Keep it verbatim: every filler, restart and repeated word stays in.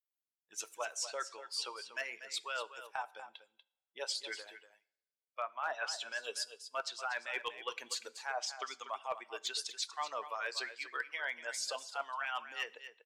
is a flat circle, so it may as well have happened yesterday. By my estimate, as much as I am able to look into the past through the Mojave Logistics chronovisor, you were hearing this sometime around mid